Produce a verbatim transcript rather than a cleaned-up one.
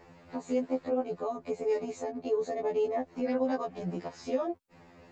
pacientes crónicos que se dializan y usan heparina, ¿tiene alguna contraindicación?